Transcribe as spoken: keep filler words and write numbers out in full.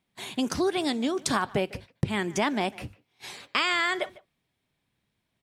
including a new topic, pandemic, and